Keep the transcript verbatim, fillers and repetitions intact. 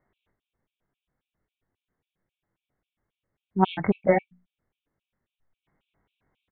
हाँ ठीक है।